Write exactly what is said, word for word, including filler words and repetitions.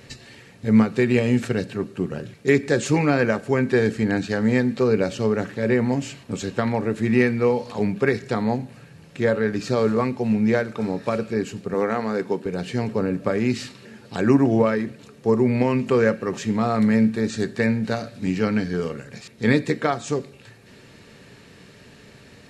en materia infraestructural. Esta es una de las fuentes de financiamiento de las obras que haremos. Nos estamos refiriendo a un préstamo que ha realizado el Banco Mundial como parte de su programa de cooperación con el país al Uruguay por un monto de aproximadamente setenta millones de dólares. En este caso,